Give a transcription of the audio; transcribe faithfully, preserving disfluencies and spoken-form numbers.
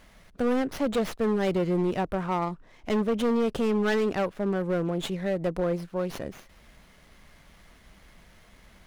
The lamps had just been lighted in the upper hall, and Virginia came running out from her room when she heard the boys' voices.